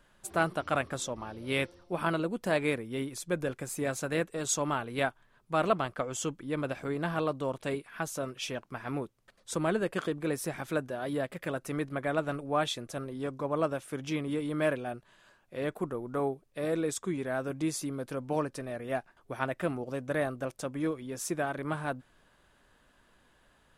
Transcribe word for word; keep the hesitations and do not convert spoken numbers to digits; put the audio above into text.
astaanta qaranka Soomaaliyeed waxaana lagu taageerayay isbeddelka siyaasadeed ee Soomaaliya baarlamaanka cusub iyo madaxweynaha la doortay Xasan Sheekh Maxamuud. Soomaalida ka qaybgalaysay xafladda ayaa ka kala timid magaaladan Washington iyo gobollada Virginia iyo Maryland ee ku dhow dhow ee la isku yiraahdo D C Metropolitan Area waxaana ka muuqday dareen daltabyo iyo sida arrimaha